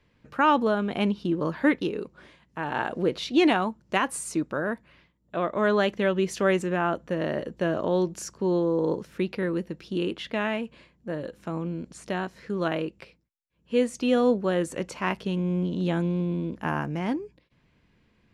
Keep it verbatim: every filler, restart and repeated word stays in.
problem and he will hurt you, uh, which, you know, that's super. Or, or like there'll be stories about the the old school freaker with a P H guy, the phone stuff, who like his deal was attacking young uh, men.